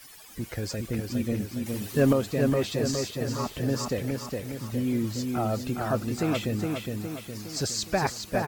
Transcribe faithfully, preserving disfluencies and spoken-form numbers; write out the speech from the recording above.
because I think even, even the most ambitious and optimistic views of decarbonization suspect that